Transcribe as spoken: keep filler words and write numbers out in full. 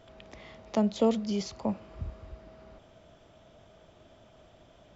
танцор диско